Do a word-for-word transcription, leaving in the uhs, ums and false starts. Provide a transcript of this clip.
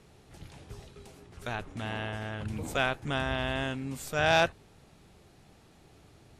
Fat man, fat man, fat